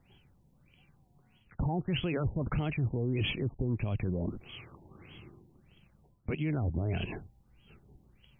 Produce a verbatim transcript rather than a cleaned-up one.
Consciously or subconsciously, it's, it's being taught to them. But you're not man.